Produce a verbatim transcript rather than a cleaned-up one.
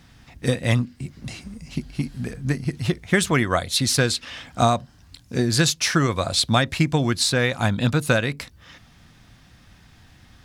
And he, he, he, he, here's what he writes. He says, uh, is this true of us? My people would say I'm empathetic,